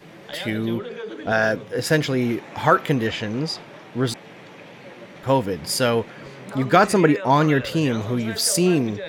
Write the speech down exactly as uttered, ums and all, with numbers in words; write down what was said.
to uh, essentially heart conditions res- COVID. So you've got somebody on your team who you've seen